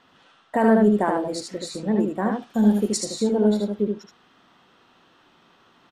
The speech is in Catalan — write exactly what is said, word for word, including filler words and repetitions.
Cal evitar la discrecionalitat en la fixació de les retribucions.